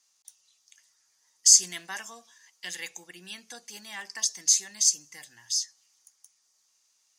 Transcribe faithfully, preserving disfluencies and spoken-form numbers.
Sin embargo, el recubrimiento tiene altas tensiones internas.